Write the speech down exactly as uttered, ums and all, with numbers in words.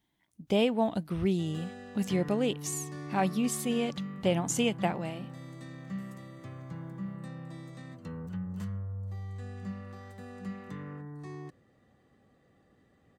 They won't agree with your beliefs. How you see it, they don't see it that way.